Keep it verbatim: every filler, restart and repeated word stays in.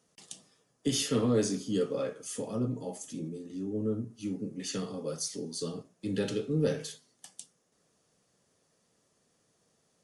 Ich verweise hierbei vor allem auf die Millionen jugendlicher Arbeitsloser in der Dritten Welt.